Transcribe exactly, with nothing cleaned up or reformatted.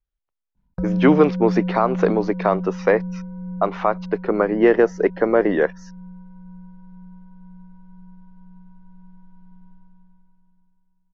Ils giuvens musicants e musicantas sez han fatg da camarieras e camariers.